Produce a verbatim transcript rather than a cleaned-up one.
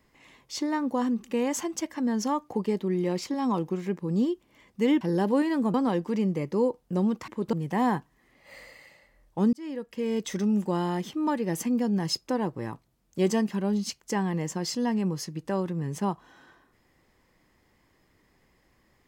신랑과 함께 산책하면서 고개 돌려 신랑 얼굴을 보니 늘 발라 보이는 것만 얼굴인데도 너무 타보답니다. 언제 이렇게 주름과 흰머리가 생겼나 싶더라고요. 예전 결혼식장 안에서 신랑의 모습이 떠오르면서